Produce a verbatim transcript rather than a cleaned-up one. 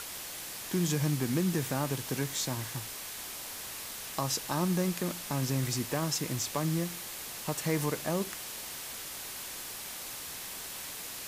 toen ze hun beminde vader terugzagen. Als aandenken aan zijn visitatie in Spanje had hij voor elk